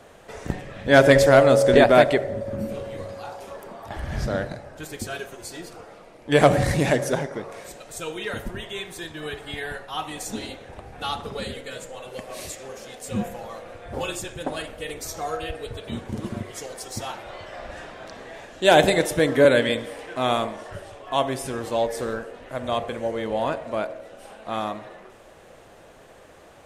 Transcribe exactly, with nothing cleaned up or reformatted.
Yeah, thanks for having us. Good yeah, to be back. Thank you. Sorry. Just excited for the season. Yeah, yeah, exactly. So, so we are three games into it here. Obviously, not the way you guys want to look on the score sheet so far. What has it been like getting started with the new group, results aside? Yeah, I think it's been good. I mean, um, obviously the results are have not been what we want, but um,